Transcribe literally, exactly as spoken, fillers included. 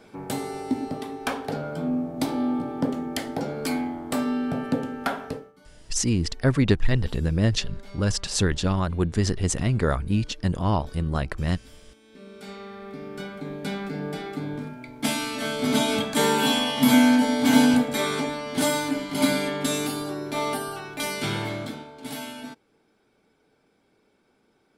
Seized every dependent in the mansion, lest Sir John would visit his anger on each and all in like manner.